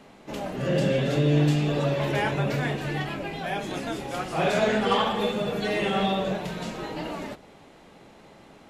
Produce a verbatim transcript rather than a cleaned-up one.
अगर नाम